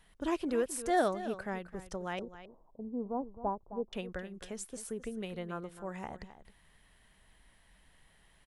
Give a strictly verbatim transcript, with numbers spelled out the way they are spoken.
But I can do it still, he cried with delight, and he rushed back to the chamber and kissed the sleeping maiden on the forehead.